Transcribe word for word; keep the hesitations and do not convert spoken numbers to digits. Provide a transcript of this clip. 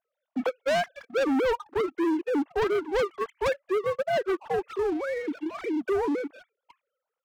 The fact that milk was being imported was reflective of agricultural ways lying dormant.